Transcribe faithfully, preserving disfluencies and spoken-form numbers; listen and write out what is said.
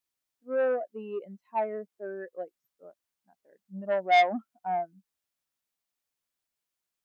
through the entire third, like, not third, middle row. Um,